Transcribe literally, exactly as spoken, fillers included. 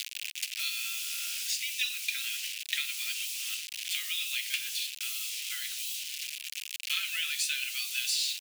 Steve Dillon kind of kind of vibe going on. So I really like that. Um, very cool. I'm really excited about this.